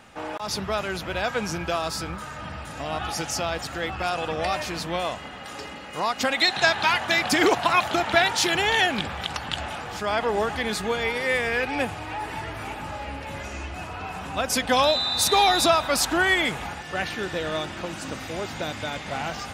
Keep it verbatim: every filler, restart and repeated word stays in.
Dawson brothers, but Evans and Dawson on opposite sides. Great battle to watch as well. Rock trying to get that back. They do, off the bench and in. Schreiber working his way in. Lets it go. Scores off a screen. Pressure there on Coates to force that bad pass.